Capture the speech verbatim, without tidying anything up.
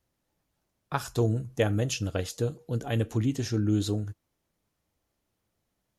Achtung der Menschenrechte und eine politische Lösung.